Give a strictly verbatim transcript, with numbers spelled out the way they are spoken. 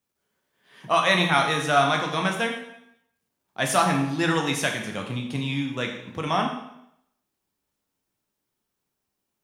Oh, anyhow, is uh, Michael Gomez there? I saw him literally seconds ago. Can you, can you like, put him on?